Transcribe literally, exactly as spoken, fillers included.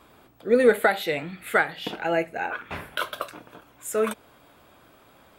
really refreshing, fresh. I like that. So